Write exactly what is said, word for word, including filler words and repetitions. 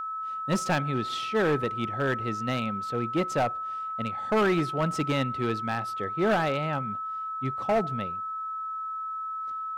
This time he was sure that he'd heard his name, so he gets up and he hurries once again to his master. "Here I am. You called me."